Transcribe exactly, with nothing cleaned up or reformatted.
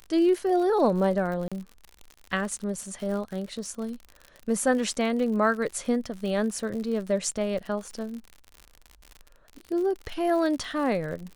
"Do you feel ill, my darling?" asked Missus Hale anxiously, misunderstanding Margaret's hint of the uncertainty of their stay at Helstone. "You look pale and tired,"